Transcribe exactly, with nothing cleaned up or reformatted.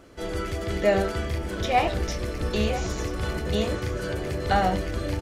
The cat is in a